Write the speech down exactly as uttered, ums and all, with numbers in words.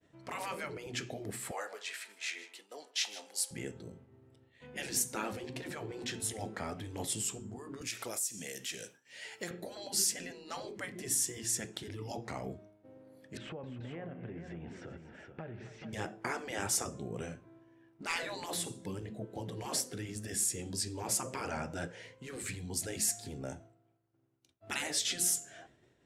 provavelmente como forma de fingir que não tínhamos medo. Ela estava incrivelmente deslocado em nosso subúrbio de classe média. É como se ele não pertencesse àquele local. E sua mera presença parecia ameaçadora. Daí o nosso pânico quando nós três descemos em nossa parada e o vimos na esquina, prestes